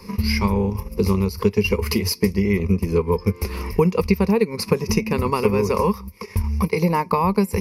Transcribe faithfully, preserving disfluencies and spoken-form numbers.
schaue besonders kritisch auf die S P D in dieser Woche. Und auf die Verteidigungspolitiker normalerweise auch. Und Elena Gorges,